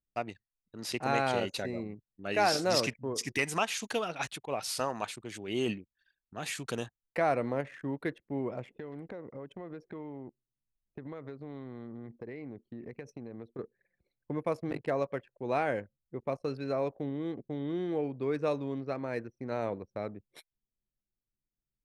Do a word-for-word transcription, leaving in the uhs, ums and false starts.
sabe? Eu não sei como é que Ah, é, Thiagão, sim. Cara, mas diz não, que, diz tipo, que tênis machuca a articulação, machuca joelho, machuca, né? cara, machuca, tipo, acho que a única, a última vez que eu teve uma vez um, um treino que é que assim, né, meus, pro- como eu faço meio que aula particular, eu faço às vezes aula com um, com um ou dois alunos a mais assim na aula, sabe?